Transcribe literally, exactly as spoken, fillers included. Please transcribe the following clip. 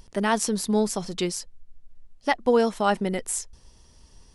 Then add some small sausages. Let boil five minutes.